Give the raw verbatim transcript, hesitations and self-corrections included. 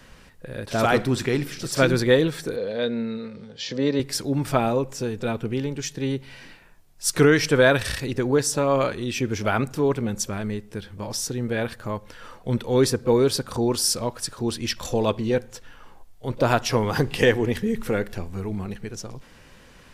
Äh, zweitausendelf ist das? zweitausendelf, ein schwieriges Umfeld in der Automobilindustrie. Das grösste Werk in den U S A ist überschwemmt worden. Wir hatten zwei Meter Wasser im Werk gehabt. Und unser Börsenkurs, Aktienkurs, ist kollabiert. Und da hat es schon einen Moment gegeben, wo ich mich gefragt habe, warum habe ich mir das an?